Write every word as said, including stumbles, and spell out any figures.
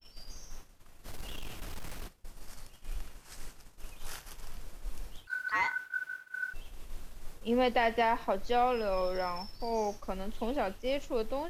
因为大家好交流，然后可能从小接触的东